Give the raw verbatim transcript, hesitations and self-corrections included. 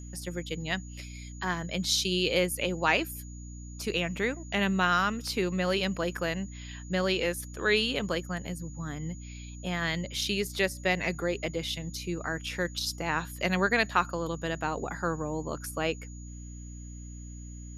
of Virginia. Um, and she is a wife to Andrew and a mom to Millie and Blakelyn. Millie is three and Blakelyn is one. And she's just been a great addition to our church staff. And we're going to talk a little bit about what her role looks like.